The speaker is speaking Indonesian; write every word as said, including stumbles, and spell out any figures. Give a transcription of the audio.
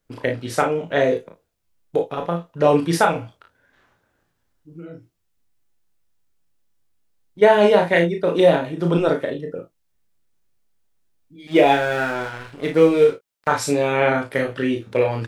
kayak pisang eh bo- apa daun pisang. Mhm. Ya ya kayak gitu ya itu bener kayak gitu. Iya itu khasnya Kepri Kepulauan